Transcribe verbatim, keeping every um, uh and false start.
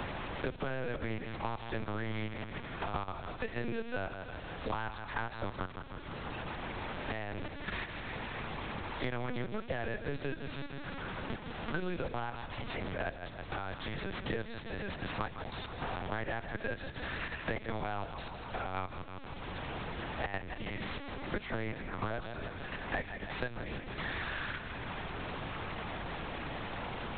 the planet that we often read uh, the end of the last Passover. And, you know, when you look at it, this is really the last teaching that uh, Jesus gives to his disciples. Uh, right after this, they go out uh, and he's betrayed and arrested at Gethsemane.